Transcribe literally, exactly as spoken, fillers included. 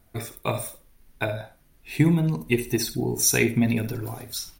of a human if this will save many other lives.